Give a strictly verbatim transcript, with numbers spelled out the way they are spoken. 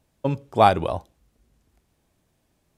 Gladwell.